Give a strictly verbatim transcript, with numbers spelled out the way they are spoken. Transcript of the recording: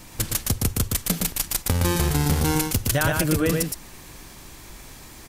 Yeah, I think we win.